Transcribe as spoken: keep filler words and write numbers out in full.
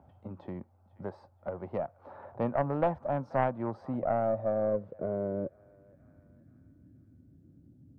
into this over here. Then on the left hand side you'll see I have uh,